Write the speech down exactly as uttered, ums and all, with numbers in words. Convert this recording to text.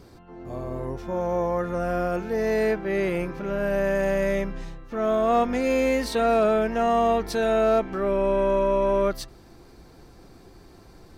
Oh, for the living flame from his own altar brought,